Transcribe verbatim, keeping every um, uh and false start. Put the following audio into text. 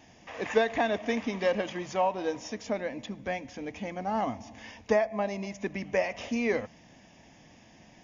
It's that kind of thinking that has resulted in six hundred two banks in the Cayman Islands. That money needs to be back here.